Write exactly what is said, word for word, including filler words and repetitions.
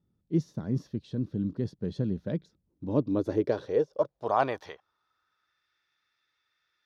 اس science fiction film کے special effects بہت مضحکہ خیز اور پرانے تھے۔